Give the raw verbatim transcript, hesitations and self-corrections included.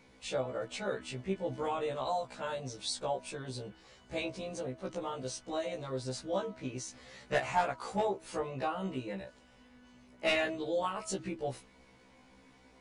show at our church, and people brought in all kinds of sculptures and paintings, and we put them on display, and there was this one piece that had a quote from Gandhi in it, and lots of people